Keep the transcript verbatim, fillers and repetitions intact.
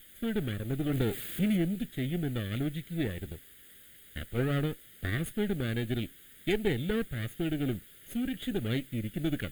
Password മറന്നതുകൊണ്ട് ഇനി എന്തു ചെയ്യുമെന്ന് ആലോചിക്കുകയായിരുന്നു. അപ്പോഴാണ് പാസ്വേഡ് മാനേജറിൽ എന്റെ എല്ലാ പാസ്വേഡുകളും സുരക്ഷിതമായി ഇരിക്കുന്നത് കണ്ടത്.